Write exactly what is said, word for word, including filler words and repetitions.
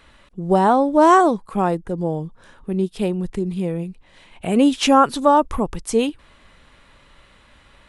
"Well, well," cried them all, when he came within hearing, "any chance of our property?"